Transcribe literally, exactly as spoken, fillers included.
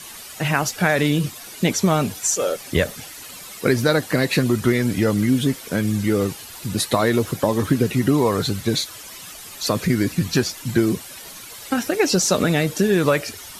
a house party next month. So yep. But is there a connection between your music and your the style of photography that you do, or is it just something that you just do? I think it's just something I do. Like